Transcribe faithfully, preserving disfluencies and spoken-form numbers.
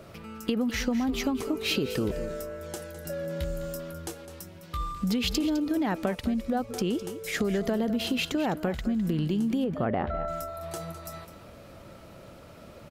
এবং সমান সংখ্যক সেতু। দৃষ্টিনন্দন অ্যাপার্টমেন্ট ব্লকটি ষোলো তলা বিশিষ্ট অ্যাপার্টমেন্ট বিল্ডিং দিয়ে গড়া।